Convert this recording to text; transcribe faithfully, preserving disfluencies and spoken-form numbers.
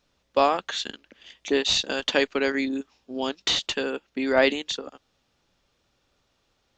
box and just uh, type whatever you want to be writing. So